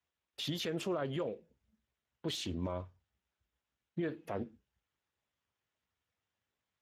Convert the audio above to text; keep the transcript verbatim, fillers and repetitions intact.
提前出来用不行吗？因为反